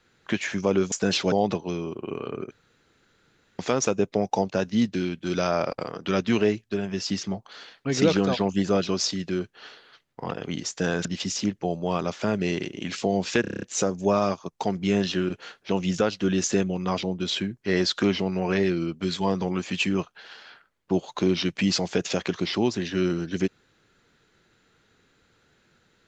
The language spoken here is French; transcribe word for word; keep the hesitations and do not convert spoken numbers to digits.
que tu vas le vendre. euh, Enfin, ça dépend, comme tu as dit, de, de la, de la durée de l'investissement. Si j'en- Exactement. j'envisage aussi de... Ouais, oui, c'est un- c'est difficile pour moi à la fin, mais il faut en fait savoir combien je, j'envisage de laisser mon argent dessus et est-ce que j'en aurai euh, besoin dans le futur pour que je puisse en fait faire quelque chose et je, je vais